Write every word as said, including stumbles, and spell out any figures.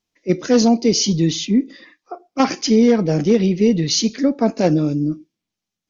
est présenté ci-dessus à partir d'un dérivé de cyclopentanone.